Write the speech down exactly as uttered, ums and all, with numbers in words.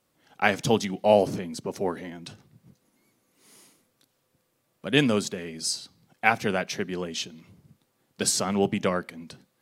I have told you all things beforehand. But in those days, after that tribulation, the sun will be darkened,